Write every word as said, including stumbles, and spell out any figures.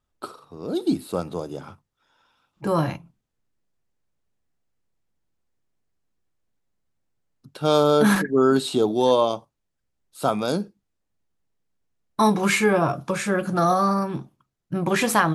可以算作家。对，他是不是写过散文？嗯，不是，不是，可能，嗯，不是散